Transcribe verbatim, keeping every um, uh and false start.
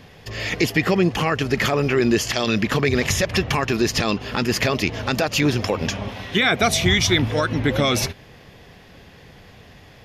It's becoming part of the calendar in this town and becoming an accepted part of this town and this county, and that to you is important. Yeah, that's hugely important because